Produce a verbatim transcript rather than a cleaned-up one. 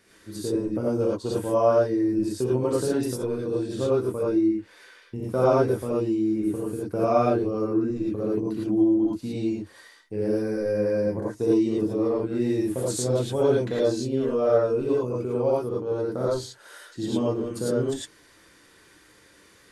dipende da cosa fai, se sei commercialista di solito fai in Italia, fai forfettario, pagare contributi, eh, partita, lì, farsi fuori un casino, io qualche volta per le tasse si smontano,